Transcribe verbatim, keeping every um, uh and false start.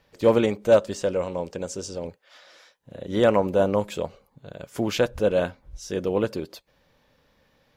Jag vill inte att vi säljer honom till nästa säsong. Ge honom den också. Fortsätter det se dåligt ut,